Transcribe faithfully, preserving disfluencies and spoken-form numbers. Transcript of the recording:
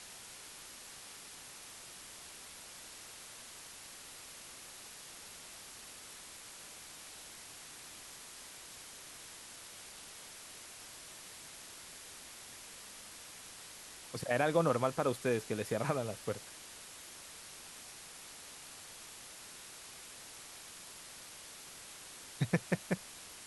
O sea, era algo normal para ustedes que les cerraran las puertas.